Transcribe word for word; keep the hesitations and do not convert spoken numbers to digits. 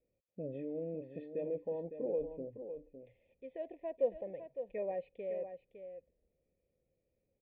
de um sistema econômico para o outro. Isso é outro fator também, que eu acho que é